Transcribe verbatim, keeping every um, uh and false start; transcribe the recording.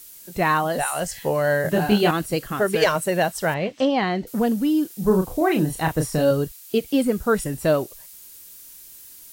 Dallas. Dallas for the uh, Beyonce concert. For Beyonce, that's right. And when we were recording this episode, it is in person. So